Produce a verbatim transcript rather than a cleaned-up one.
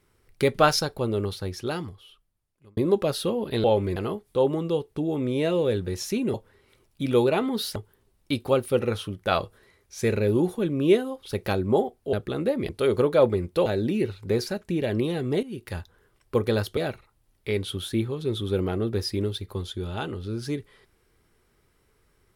¿Qué pasa cuando nos aislamos? Lo mismo pasó en la comunidad, ¿no? Todo el mundo tuvo miedo del vecino y logramos. ¿Y cuál fue el resultado? ¿Se redujo el miedo? ¿Se calmó la pandemia? Entonces yo creo que aumentó salir de esa tiranía médica porque las peor en sus hijos, en sus hermanos, vecinos y conciudadanos. Es decir,